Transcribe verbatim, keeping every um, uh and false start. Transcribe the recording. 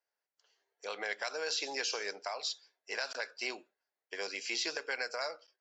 El mercat de les Índies Orientals era atractiu, però difícil de penetrar